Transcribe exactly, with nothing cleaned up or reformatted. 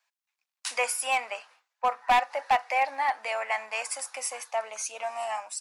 Desciende, por parte paterna, de holandeses que se establecieron en Australia.